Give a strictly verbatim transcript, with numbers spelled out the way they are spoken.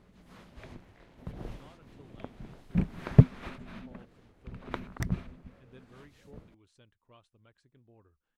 Not until nineteen called from the Philippines, and then very shortly was sent across the Mexican border